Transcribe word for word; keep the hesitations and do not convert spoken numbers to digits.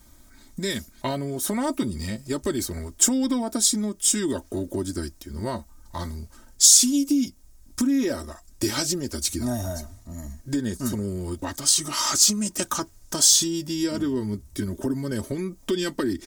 で、あの、その後にね、やっぱりその、ちょうど私の中学高校時代っていうのは、あの、シーディー プレイヤーが出始めた時期だったんですよ。はいはいうん、でね、うん、その、私が初めて買った シーディー アルバムっていうの、これもね、本当にやっぱり